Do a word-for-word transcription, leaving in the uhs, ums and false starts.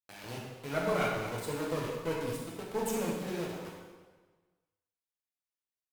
elaborare un osservatorio statistico con strumenti